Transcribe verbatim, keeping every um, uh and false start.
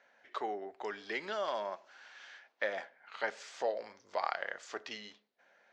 kunne gå længere af reformveje, fordi